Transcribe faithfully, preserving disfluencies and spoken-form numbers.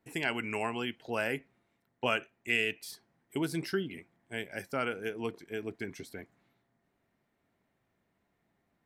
anything I would normally play, but it it was intriguing. I, I thought it, it looked it looked interesting.